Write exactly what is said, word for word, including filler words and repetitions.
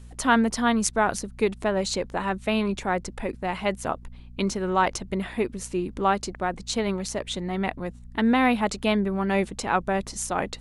a time the tiny sprouts of good fellowship that have vainly tried to poke their heads up into the light had been hopelessly blighted by the chilling reception they met with, and Mary had again been won over to Alberta's side.